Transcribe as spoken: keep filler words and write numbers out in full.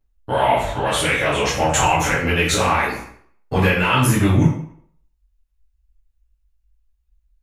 Ach, was will ich ja so spontan, fällt mir nichts ein. Und der Name Sie beruht